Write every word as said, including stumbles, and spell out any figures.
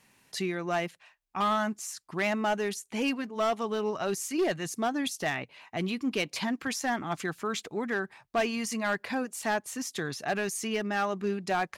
to your life. Aunts, grandmothers, they would love a little Osea this Mother's Day. And you can get ten percent off your first order by using our code SATSisters at osea malibu dot